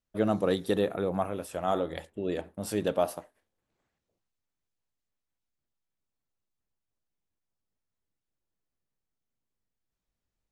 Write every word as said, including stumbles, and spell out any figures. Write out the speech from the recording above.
que uno por ahí quiere algo más relacionado a lo que estudia. No sé si te pasa.